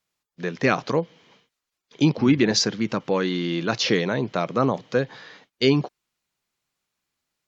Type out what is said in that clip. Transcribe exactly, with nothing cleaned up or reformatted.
del teatro, in cui viene servita poi la cena in tarda notte e in cui